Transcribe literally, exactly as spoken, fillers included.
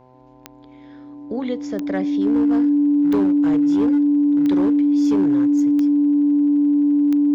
Улица Трофимова, дом один, дробь семнадцать.